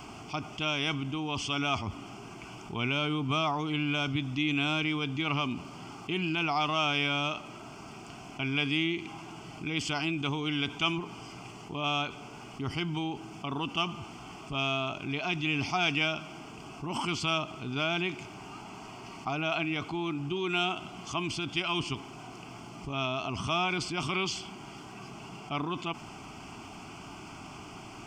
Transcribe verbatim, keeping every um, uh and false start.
حتى يبدو صلاحه، ولا يباع إلا بالدينار والدرهم إلا العرايا الذي ليس عنده إلا التمر ويحب الرطب، فلأجل الحاجة رخص ذلك على أن يكون دون خمسة أوسق، فالخارص يخرص الرطب